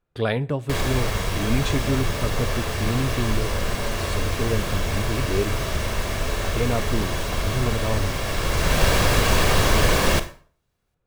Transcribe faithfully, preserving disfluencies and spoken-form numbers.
Client ఆఫీస్‌లో cleaning షెడ్యూల్‌కి తగ్గట్టు cleaning టీమ్‌లో సరిపోయేంత మంది లేరు. అదే నాకు ఆందోళనగా ఉంది.